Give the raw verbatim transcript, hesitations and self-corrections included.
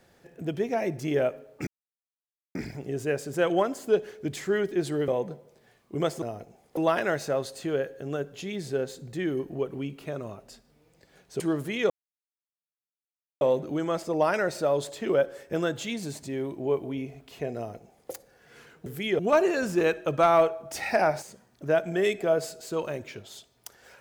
The big idea is this, is that once the, the truth is revealed, we must not align ourselves to it and let Jesus do what we cannot. So to reveal, we must align ourselves to it and let Jesus do what we cannot. Reveal. What is it about tests that make us so anxious?